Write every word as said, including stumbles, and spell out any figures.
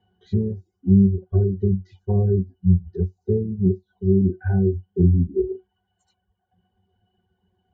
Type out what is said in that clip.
Jeff is identified with the same school as Leo.